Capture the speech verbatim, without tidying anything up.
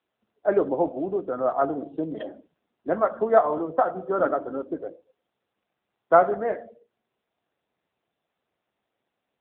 အဲ့လိုမဟုတ်ဘူးလို့ကျွန်တော်အားလုံးကိုရှင်းနေတယ်လက်မှတ်ထိုးရအောင်လို့စပြီးပြောတာကကျွန်တော်ဖြစ်တယ်ဒါပေမဲ့